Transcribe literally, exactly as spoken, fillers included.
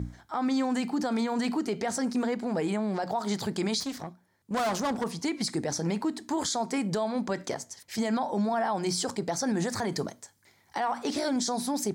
Un million d'écoutes, un million d'écoutes et personne qui me répond. Bah on va croire que j'ai truqué mes chiffres. Hein. Bon alors je vais en profiter, puisque personne m'écoute, pour chanter dans mon podcast. Finalement, au moins là, on est sûr que personne me jettera des tomates. Alors écrire une chanson, c'est